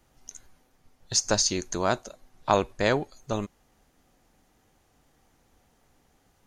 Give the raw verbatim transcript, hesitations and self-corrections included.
Està situat al peu del